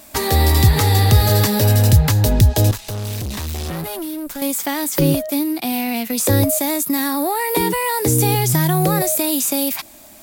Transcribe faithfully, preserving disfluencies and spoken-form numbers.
Fast feet in air, every sign says now or never on the stairs. I don't wanna stay safe.